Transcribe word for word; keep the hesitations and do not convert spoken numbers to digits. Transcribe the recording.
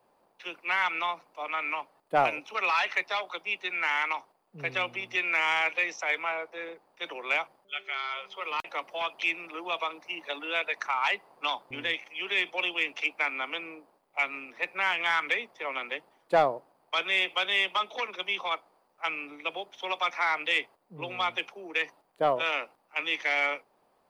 ถึกน้ำเนาะตอนนั้นเนาะมันชั่วหลายเขาเจ้าก็มีเต็นนาเนาะเขาเจ้ามีเต็นนาได้ใส่มาได้ได้โดดแล้วแล้วก็ชั่วหลายก็พอกินหรือว่าบางที่ก็เรือได้ขายเนาะอยู่ในอยู่ในบริเวณเขตนั้นน่ะมันอันเฮ็ดหน้างามเด้แถวนั้นเด้เจ้าบัดนี้บัดนี้บางคนก็มีฮอดอันระบบชลประทานเด้ลงมาแต่ผู้เด้เจ้าเอออันนี้ก็